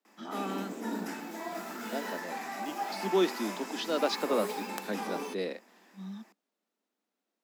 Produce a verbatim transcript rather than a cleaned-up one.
ああ、そうなんだ。なんかね、ミックスボイスという特殊な出し方だっていうふうに書いてあって、あ